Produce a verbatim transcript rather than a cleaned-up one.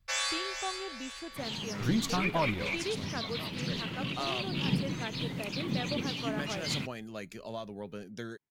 Ping pong এর বিশ্ব champion তিরিশ কাগজ দিয়ে ঢাকা পূর্ণ ধাঁচের কাঠের প্যাডেল ব্যবহার করা হয়. At some point, like a lot of the world, they're